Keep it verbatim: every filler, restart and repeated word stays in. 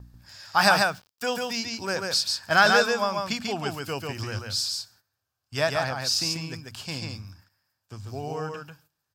I have, I have filthy lips, and I, and I live among people with filthy, filthy lips. Yet, Yet I have seen the King, the Lord